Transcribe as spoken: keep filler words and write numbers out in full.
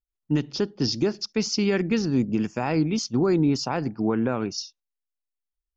Nettat tezga tettqissi argaz deg lefɛayel-is d wayen yesɛa deg wallaɣ-is.